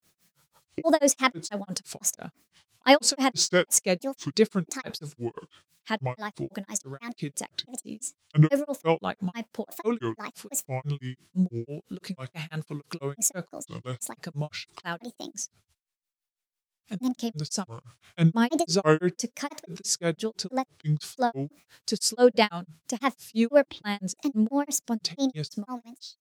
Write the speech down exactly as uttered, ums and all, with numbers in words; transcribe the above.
all those habits I want to foster. I also had a set schedule for different types of work, had my life organized around kids' activities, and overall felt like my portfolio life was finally more looking like a handful of glowing circles, less like a mush of cloudy things. And then came the summer, and my desire to cut with the schedule, to let things flow, to slow down, to have fewer plans and more spontaneous moments